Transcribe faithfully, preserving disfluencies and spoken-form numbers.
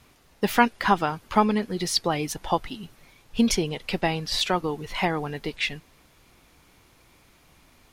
The front cover prominently displays a poppy, hinting at Cobain's struggle with heroin addiction.